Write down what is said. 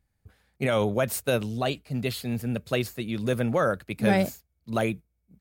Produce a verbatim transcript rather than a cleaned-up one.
you know, what's the light conditions in the place that you live and work? Because right. light